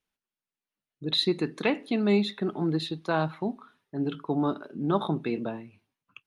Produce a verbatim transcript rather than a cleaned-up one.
Der sitte trettjin minsken om dizze tafel en der komme noch in pear by.